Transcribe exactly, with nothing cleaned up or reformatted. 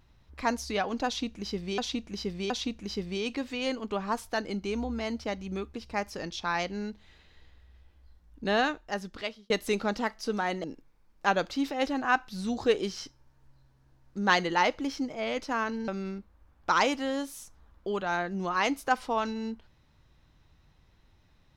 kannst du ja unterschiedliche Wege, unterschiedliche Wege, unterschiedliche Wege wählen und du hast dann in dem Moment ja die Möglichkeit zu entscheiden, ne, also breche ich jetzt den Kontakt zu meinen Adoptiveltern ab, suche ich meine leiblichen Eltern, ähm, beides oder nur eins davon.